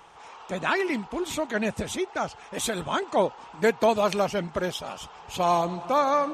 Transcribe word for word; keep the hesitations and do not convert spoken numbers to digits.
Te da el impulso que necesitas. Es el banco de todas las empresas. Santander.